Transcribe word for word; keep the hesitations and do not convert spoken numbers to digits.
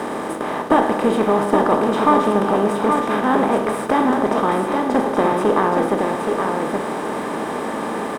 But because you've also got the charging case, this can extend the time to thirty hours of thirty hours of